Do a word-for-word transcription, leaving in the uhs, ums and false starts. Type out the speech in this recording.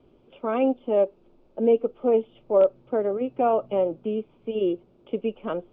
trying to make a push for Puerto Rico and D C to become